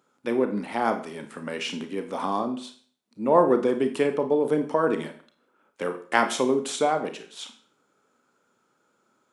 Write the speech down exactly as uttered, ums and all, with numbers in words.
They wouldn't have the information to give the Hans, nor would they be capable of imparting it. They're absolute savages.